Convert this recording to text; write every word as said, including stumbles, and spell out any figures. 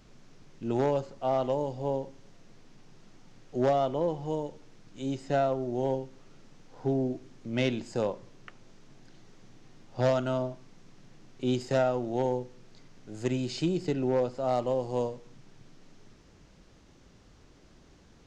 Luoth aloho waloho ithauo hu meltho hono ithauo vrishith luoth aloho